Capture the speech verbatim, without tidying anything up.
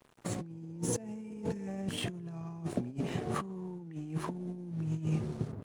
Say that you love me, fool me, fool me.